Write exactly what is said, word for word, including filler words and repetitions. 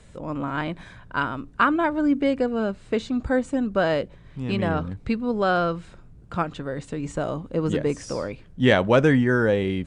online. Um, I'm not really big of a fishing person, but yeah, you know, either. People love controversy, so it was yes. a big story. Yeah, whether you're a